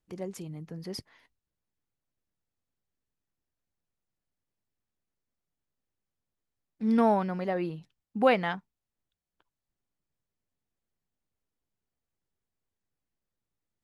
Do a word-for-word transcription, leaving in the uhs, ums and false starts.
ir al cine. Entonces, no, no me la vi. Buena.